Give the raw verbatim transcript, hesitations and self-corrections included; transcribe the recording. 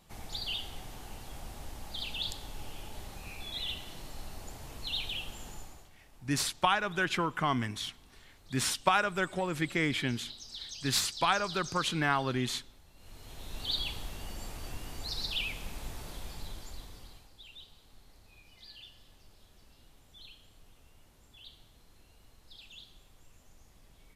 Despite of their shortcomings, despite of their qualifications, despite of their personalities,